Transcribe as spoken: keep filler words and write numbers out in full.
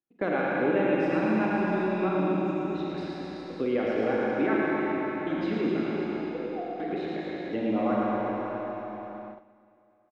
からごねんさんがつじゅうにまんします。お問い合わせは予約にじゅうまん。電話は